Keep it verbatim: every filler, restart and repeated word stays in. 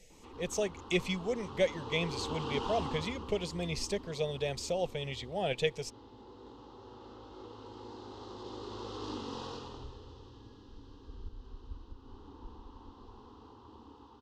It's like, if you wouldn't gut your games, this wouldn't be a problem, because you could put as many stickers on the damn cellophane as you want to take this.